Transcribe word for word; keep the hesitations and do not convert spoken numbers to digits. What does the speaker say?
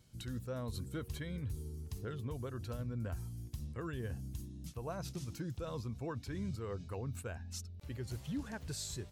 two thousand fifteen, there's no better time than now. Hurry in. The last of the two thousand fourteens are going fast. Because if you have to sit